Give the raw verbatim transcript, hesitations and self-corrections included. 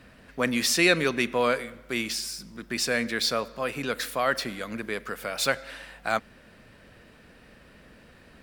When you see him, you'll be, boy, be, be saying to yourself, boy, he looks far too young to be a professor. Um,